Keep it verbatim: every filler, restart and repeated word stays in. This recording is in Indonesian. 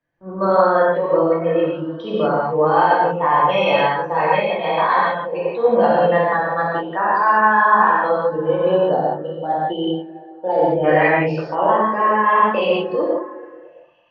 Mencoba menyelidiki bahwa misalnya ya, misalnya ternyata anakku itu nggak minat matematika kah, atau sebenarnya dia nggak menikmati pelajaran di sekolah kah, kayak gitu.